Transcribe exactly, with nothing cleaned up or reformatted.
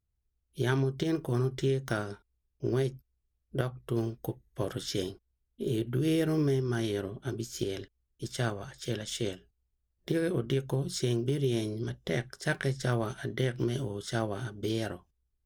Yamo tin kono tye ka ngwec dok tung poto ceng i dwiro me mairo abicel i cawa acel acel. Dyeki odiko ceng bino ryeny matek cake cawa adek me o cawa abiro.